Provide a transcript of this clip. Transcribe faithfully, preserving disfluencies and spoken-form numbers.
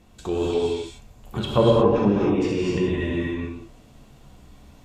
schools. It was published in twenty eighteen in